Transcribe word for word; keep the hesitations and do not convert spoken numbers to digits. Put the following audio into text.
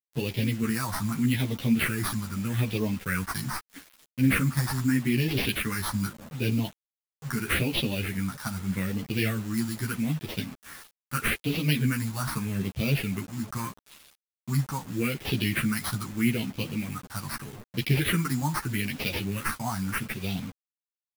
but like anybody else. And like when you have a conversation with them, they'll have their own frailties. And in some cases, maybe it is a situation that they're not good at socializing in that kind of environment, but they are really good at marketing. That doesn't make them any less or more of a person, but we've got we've got work to do to make sure that we don't put them on that pedestal. Because if somebody wants to be inaccessible, that's fine, that's up to them.